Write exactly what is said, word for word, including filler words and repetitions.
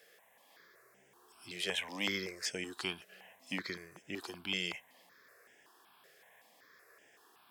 you're just reading so you can you can you can be